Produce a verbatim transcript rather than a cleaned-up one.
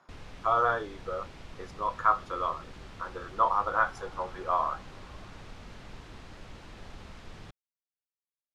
Paraíba is not capitalized and does not have an accent on the I.